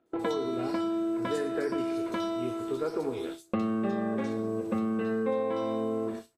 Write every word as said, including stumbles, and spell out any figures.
ポーズが全体できているということだと思います。